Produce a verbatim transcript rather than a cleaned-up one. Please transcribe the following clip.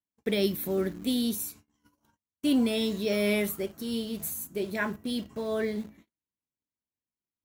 pray for these teenagers, the kids, the young people,